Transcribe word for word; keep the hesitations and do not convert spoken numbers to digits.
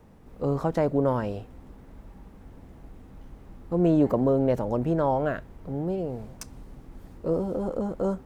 เออเข้าใจกูหน่อยก็มีอยู่กับมึงเนี่ยสองคนพี่น้องอ่ะไม่เออเออเออเออ